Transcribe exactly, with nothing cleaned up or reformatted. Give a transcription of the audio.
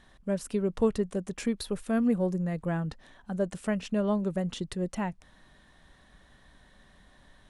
Revsky reported that the troops were firmly holding their ground and that the French no longer ventured to attack.